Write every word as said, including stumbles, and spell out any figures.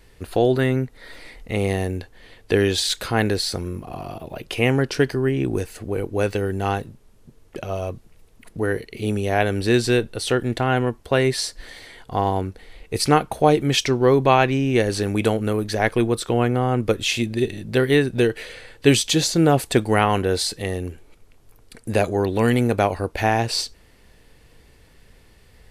unfolding, and there's kind of some uh, like camera trickery with where, whether or not uh, where Amy Adams is at a certain time or place. Um, it's not quite Mister Robot-y, as in we don't know exactly what's going on, but she there is there there's just enough to ground us in that we're learning about her past.